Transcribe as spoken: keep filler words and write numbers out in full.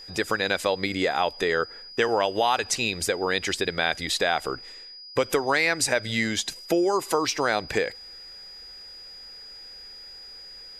different N F L media out there, there were a lot of teams that were interested in Matthew Stafford. But the Rams have used four first-round picks